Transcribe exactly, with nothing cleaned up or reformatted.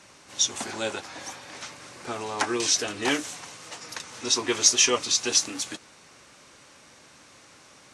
Suffolk leather parallel rules down here. This will give us the shortest distance.